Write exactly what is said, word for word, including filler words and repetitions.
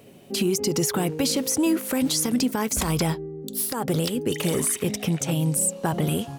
Choose to describe Bishop's new French seventy-five cider. Bubbly because it contains bubbly.